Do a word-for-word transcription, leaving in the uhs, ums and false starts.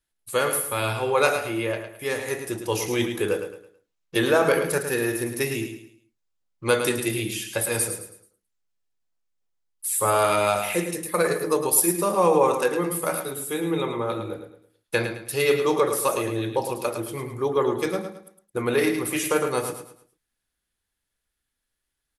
فاهم؟ فهو لا، هي فيها حته تشويق كده. اللعبه امتى ت- تنتهي؟ ما بتنتهيش اساسا. فحته حرقه كده بسيطه، هو تقريبا في اخر الفيلم لما ال- كانت هي بلوجر، ص- يعني البطله بتاعت الفيلم بلوجر وكده، لما لقيت مفيش فايده انها